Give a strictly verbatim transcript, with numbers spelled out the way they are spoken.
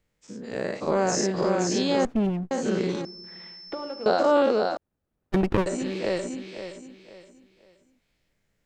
eh, horas, días, y todo lo que